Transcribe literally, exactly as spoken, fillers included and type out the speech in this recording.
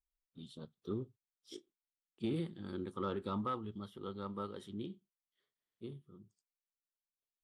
I satu. Oke, Anda kalau ada gambar boleh masukkan gambar kat sini. Oke,